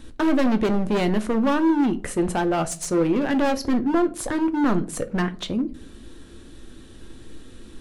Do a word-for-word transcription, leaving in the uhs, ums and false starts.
I've only been in Vienna for one week since I last saw you, and I've spent months and months at Matching.